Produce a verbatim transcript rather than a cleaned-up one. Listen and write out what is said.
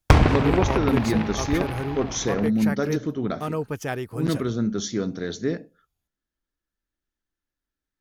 La proposta d'ambientació pot ser un muntatge fotogràfic, una presentació en tres D,